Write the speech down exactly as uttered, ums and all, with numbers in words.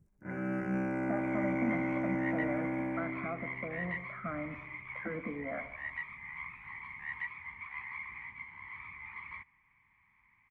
Times through the year.